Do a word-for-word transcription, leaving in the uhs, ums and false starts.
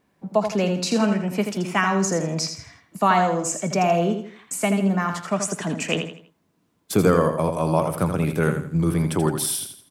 bottling two hundred fifty thousand vials a day, sending them out across the country. So there are a, a lot of companies that are moving towards